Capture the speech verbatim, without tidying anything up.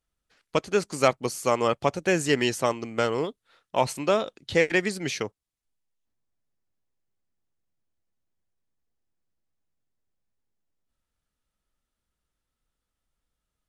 Patates kızartması sandım. Yani patates yemeği sandım ben onu. Aslında kerevizmiş o.